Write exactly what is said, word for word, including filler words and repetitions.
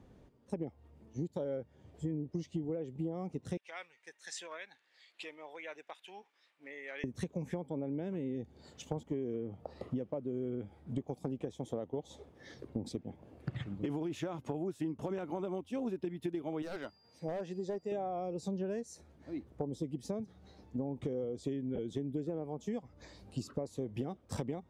Très bien. Juste euh, une pouliche qui volage bien, qui est très calme, qui est très sereine, qui aime regarder partout, mais elle est très confiante en elle-même et je pense qu'il n'y a pas de, de contre-indication sur la course, donc c'est bien. Et vous Richard, pour vous c'est une première grande aventure ou vous êtes habitué des grands voyages? ah, J'ai déjà été à Los Angeles oui. pour Monsieur Gibson, donc euh, c'est une, une deuxième aventure qui se passe bien, très bien.